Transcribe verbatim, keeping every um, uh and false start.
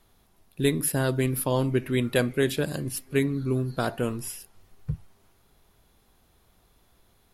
Links have been found between temperature and spring bloom patterns.